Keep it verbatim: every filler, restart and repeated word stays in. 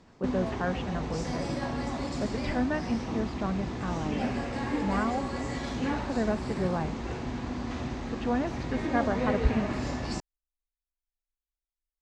with those harsh inner voices, but to turn them into your strongest allies, now and for the rest of your life. So join us to discover how to put into